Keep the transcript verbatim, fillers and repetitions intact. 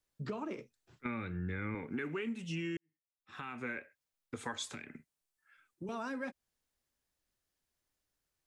got it. Oh, no. Now, when did you have it the first time? Well, I reckon